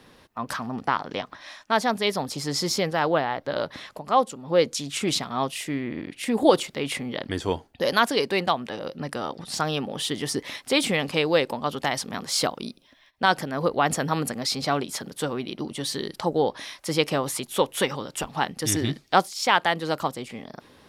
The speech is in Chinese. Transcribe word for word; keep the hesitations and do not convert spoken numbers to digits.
然后扛那么大的量。那像这种其实是现在未来的广告主们会急去想要去去获取的一群人。没错，对，那这个也对应到我们的那个商业模式，就是这一群人可以为广告主带来什么样的效益。那可能会完成他们整个行销里程的最后一里路，就是透过这些 K O C 做最后的转换，就是要下单就是要靠这一群人。